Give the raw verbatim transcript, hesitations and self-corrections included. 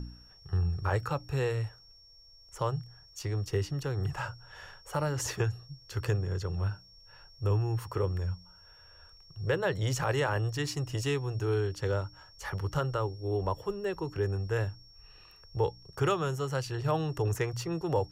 음, 마이크 앞에 선 지금 제 심정입니다. 사라졌으면 좋겠네요. 정말 너무 부끄럽네요. 맨날 이 자리에 앉으신 디제이분들 제가 잘 못한다고 막 혼내고 그랬는데 뭐 그러면서 사실 형, 동생, 친구, 뭐